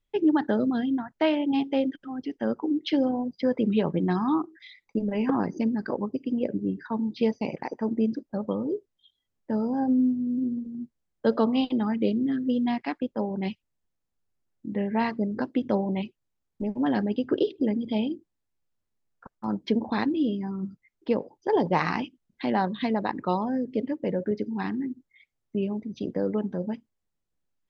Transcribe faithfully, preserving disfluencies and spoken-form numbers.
Thế nhưng mà tớ mới nói tên, nghe tên thôi chứ tớ cũng chưa chưa tìm hiểu về nó, thì mới hỏi xem là cậu có cái kinh nghiệm gì không, chia sẻ lại thông tin giúp tớ với. Tớ um, tớ có nghe nói đến uh, Vina Capital này, Dragon Capital này, nếu mà là mấy cái quỹ thì là như thế. Còn chứng khoán thì uh, kiểu rất là gà ấy, hay là hay là bạn có kiến thức về đầu tư chứng khoán gì không thì chị tớ luôn tớ với.